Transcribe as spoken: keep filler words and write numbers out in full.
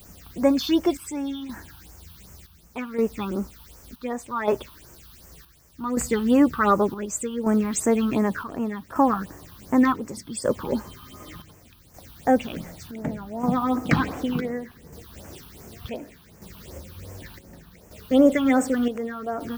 then she could see everything, just like most of you probably see when you're sitting in a car, in a car, and that would just be so cool. Okay, so we're gonna walk out here. Okay. Anything else we need to know about this